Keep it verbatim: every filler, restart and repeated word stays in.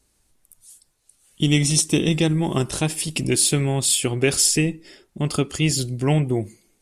Il existait également un trafic de semences sur Bersée, entreprise Blondeau.